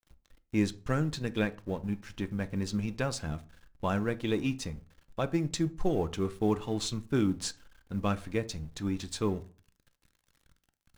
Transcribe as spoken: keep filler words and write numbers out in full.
He is prone to neglect what nutritive mechanism he does have by irregular eating, by being too poor to afford wholesome foods, and by forgetting to eat at all.